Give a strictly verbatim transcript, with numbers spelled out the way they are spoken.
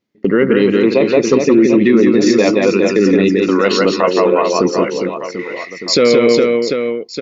the derivative, there's actually something we can do in this step that is going to make the rest of the problem a lot simpler. So, so, so, so